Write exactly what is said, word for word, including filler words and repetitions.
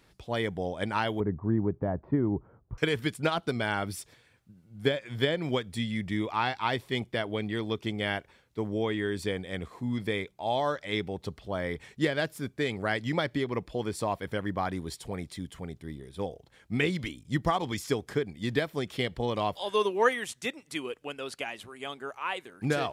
playable, and I would agree with that too. But if it's not the Mavs, th- then what do you do? I, I think that when you're looking at the Warriors and, and who they are able to play, yeah, that's the thing, right? You might be able to pull this off if everybody was twenty-two, twenty-three years old. Maybe. You probably still couldn't. You definitely can't pull it off. Although the Warriors didn't do it when those guys were younger either. No.